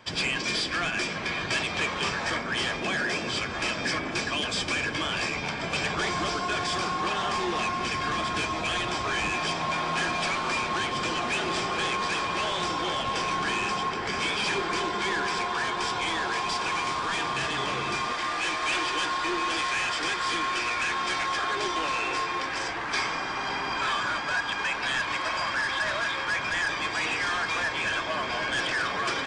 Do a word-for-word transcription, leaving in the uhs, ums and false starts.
Chance to strike. Then he picked on a trucker he had wiring, sucked down a trucker we call a Spider Mike. But the great rubber duck sort of run out of luck when he crossed that flying bridge. Their chopper on the bridge full of guns and pigs. They fall in the wall on the ridge. He showed no fear as he grabbed a scare and stuck his granddaddy low. Them guns went boom and his ass went zoom and the Mac took a terminal blow. Well, how about you, big nasty? Come on there, say, listen, big nasty, we sure are glad you come along on this here run.